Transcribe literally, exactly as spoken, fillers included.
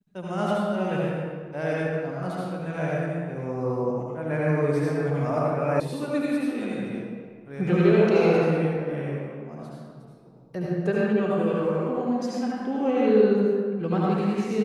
Esto es más sustentable. Cada vez más sorprender a la gente o mostrarle algo que sea como innovador, pero es súper difícil hoy en día. Porque Yo todo creo está que así, eh, como antes. en términos de horror, como mencionas tú, el, lo más difícil